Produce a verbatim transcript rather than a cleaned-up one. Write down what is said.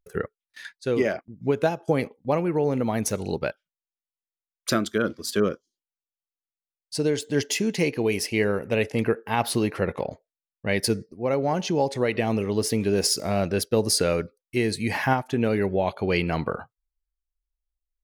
through. So yeah. with that point, why don't we roll into mindset a little bit? Sounds good. Let's do it. So there's there's two takeaways here that I think are absolutely critical, right? So what I want you all to write down that are listening to this uh, this Build-A-Sode is you have to know your walk away number.